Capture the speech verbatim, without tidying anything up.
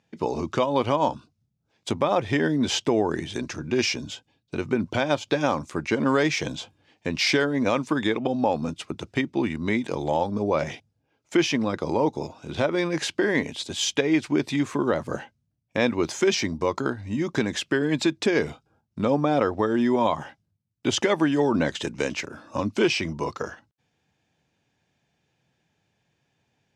people who call it home. It's about hearing the stories and traditions that have been passed down for generations and sharing unforgettable moments with the people you meet along the way. Fishing like a local is having an experience that stays with you forever. And with Fishing Booker, you can experience it too, no matter where you are. Discover your next adventure on Fishing Booker.